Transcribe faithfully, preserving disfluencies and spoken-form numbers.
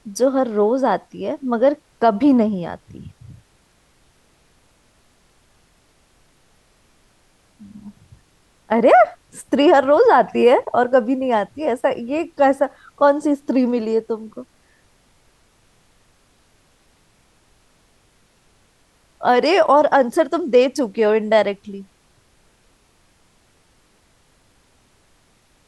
जो हर रोज आती है मगर कभी नहीं आती। अरे, स्त्री हर रोज आती है और कभी नहीं आती, ऐसा ये कैसा? कौन सी स्त्री मिली है तुमको? अरे, और आंसर तुम दे चुके हो इनडायरेक्टली।